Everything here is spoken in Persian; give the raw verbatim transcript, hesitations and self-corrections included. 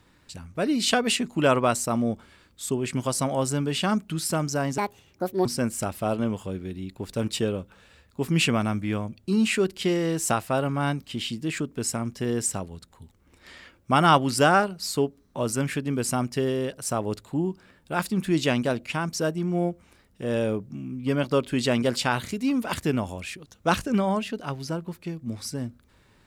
ولی شبش کوله رو بستم و صبحش میخواستم آزم بشم، دوستم زنگ زد گفت محسن سفر نمیخوای بری؟ گفتم چرا؟ گفت میشه منم بیام. این شد که سفر من کشیده شد به سمت سوادکوه. من و ابوذر صبح آزم شدیم به سمت سوادکوه، رفتیم توی جنگل کمپ زدیم و یه مقدار توی جنگل چرخیدیم. وقت نهار شد وقت نهار شد ابوذر گفت که محسن